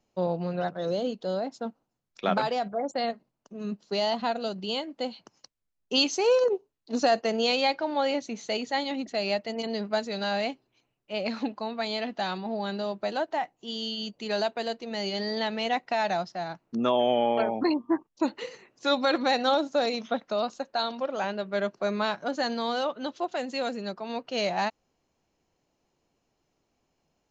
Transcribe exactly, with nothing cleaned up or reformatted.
o Mundo al Revés y todo eso. Claro. Varias veces mm, fui a dejar los dientes y sí, o sea, tenía ya como dieciséis años y seguía teniendo infancia. Una vez eh, un compañero, estábamos jugando pelota y tiró la pelota y me dio en la mera cara, o sea, No, súper penoso y pues todos se estaban burlando, pero fue más, o sea, no, no fue ofensivo, sino como que, ah,